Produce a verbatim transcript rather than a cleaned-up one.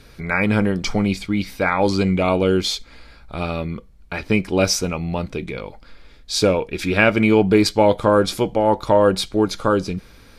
nine hundred twenty-three thousand dollars, um, I think less than a month ago. So if you have any old baseball cards, football cards, sports cards, and